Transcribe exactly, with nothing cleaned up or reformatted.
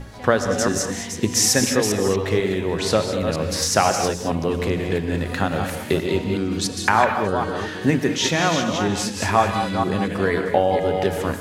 presence is it's centrally located, or you know, it's South Lake One located, and then it kind of it, it moves outward. I think the challenge is how do you integrate all the different